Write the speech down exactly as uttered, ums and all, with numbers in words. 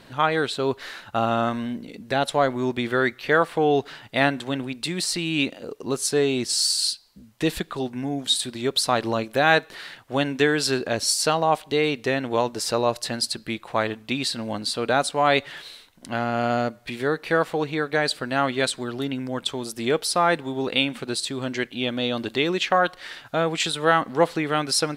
higher. So um, that's why we will be very careful. And when we do see, let's say, s difficult moves to the upside like that, when there's a, a sell-off day, then well, the sell-off tends to be quite a decent one. So that's why uh, be very careful here, guys. For now, yes, we're leaning more towards the upside. We will aim for this two hundred E M A on the daily chart, uh, which is around roughly around the seven